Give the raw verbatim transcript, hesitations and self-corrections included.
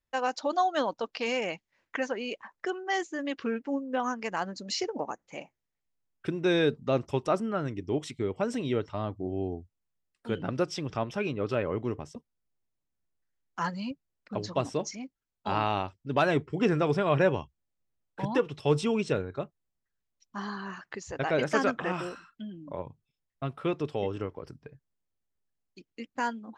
다가 전화 오면 어떡해. 그래서 이 끝맺음이 불분명한 게 나는 좀 싫은 것 같아. 근데 난 더 짜증나는 게 너 혹시 그 환승 이별 당하고 그 응. 남자친구 다음 사귄 여자의 얼굴을 봤어? 아니, 아, 본 못 적은 봤어? 없지. 어, 아, 근데 만약에 보게 된다고 생각을 해봐. 어? 그때부터 더 지옥이지 않을까? 아, 글쎄, 나 약간 일단은 살짝 아, 그래도, 음, 어, 난 그것도 더 일- 어지러울 것 같은데. 이- 일단